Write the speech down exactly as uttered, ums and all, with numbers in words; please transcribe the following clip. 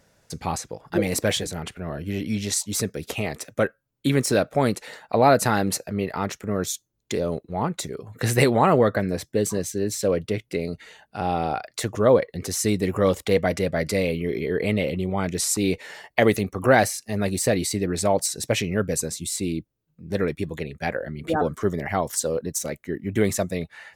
It's impossible. I mean, especially as an entrepreneur, you you just you simply can't. But even to that point, a lot of times, I mean, entrepreneurs don't want to because they want to work on this business. It is so addicting uh, to grow it and to see the growth day by day by day. You're you're in it and you want to just see everything progress. And like you said, you see the results, especially in your business. You see literally people getting better. I mean, people yeah. improving their health. So it's like you're you're doing something